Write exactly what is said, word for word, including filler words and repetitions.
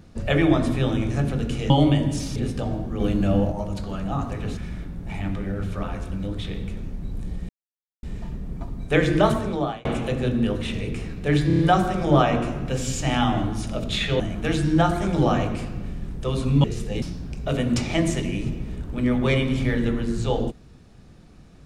Everyone's feeling, except for the kids, moments. They just don't really know all that's going on. They're just a hamburger, fries, and a milkshake. There's nothing like a good milkshake. There's nothing like the sounds of children. There's nothing like those moments of intensity when you're waiting to hear the result